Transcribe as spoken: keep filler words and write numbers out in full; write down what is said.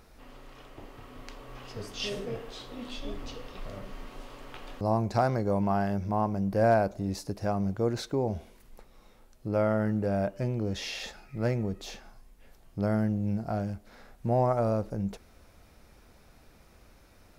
Just chicken. A long time ago, my mom and dad used to tell me, go to school, learn the English language, learn uh, more of and